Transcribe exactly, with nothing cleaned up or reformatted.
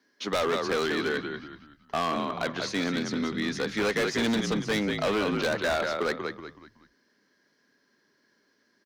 about Red Taylor either. Um, I've just seen him in some movies. I feel like I've seen him in something other than Jackass, but like.